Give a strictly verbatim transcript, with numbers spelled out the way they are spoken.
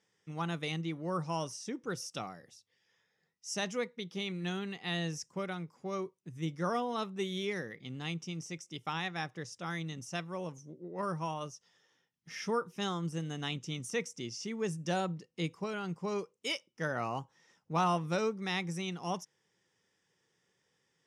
one of Andy Warhol's superstars. Sedgwick became known as, quote-unquote, the Girl of the Year in nineteen sixty-five after starring in several of Warhol's short films in the nineteen sixties. She was dubbed a, quote-unquote, it girl, while Vogue magazine also